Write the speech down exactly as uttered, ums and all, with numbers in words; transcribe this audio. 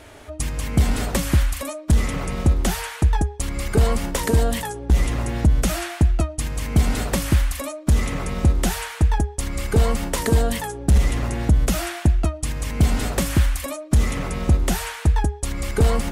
Good, good. Good, good. Good.